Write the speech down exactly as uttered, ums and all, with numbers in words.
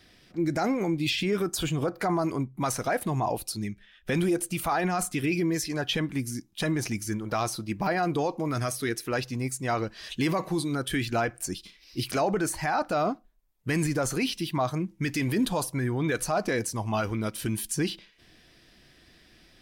Ein Gedanken, um die Schere zwischen Röttgermann und Marcel Reif nochmal aufzunehmen. Wenn du jetzt die Vereine hast, die regelmäßig in der Champions League sind und da hast du die Bayern, Dortmund, dann hast du jetzt vielleicht die nächsten Jahre Leverkusen und natürlich Leipzig. Ich glaube, dass Hertha, wenn sie das richtig machen, mit den Windhorst-Millionen, der zahlt ja jetzt nochmal hundertfünfzig,